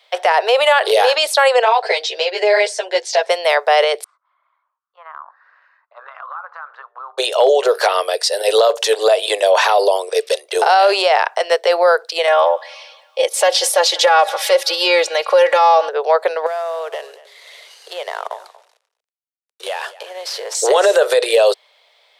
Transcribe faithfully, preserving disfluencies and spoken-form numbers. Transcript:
like that. Maybe not. Yeah. Maybe it's not even all cringy. Maybe there is some good stuff in there, but it's, you know. And a lot of times it will be older comics, and they love to let you know how long they've been doing oh, it. Oh, yeah, and that they worked, you know, it's such a such a job for fifty years, and they quit it all, and they've been working the road, and, you know. Yeah. And it's just... One it's, of the videos